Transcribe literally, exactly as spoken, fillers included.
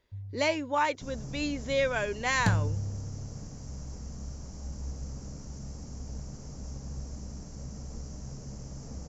Lay white with V zero now.